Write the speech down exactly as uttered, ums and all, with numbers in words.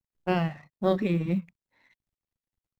อา โอเค